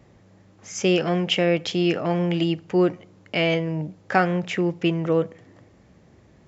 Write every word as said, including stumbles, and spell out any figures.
Seh Ong Charity Ong Li Phut and Kang Choo Bin Road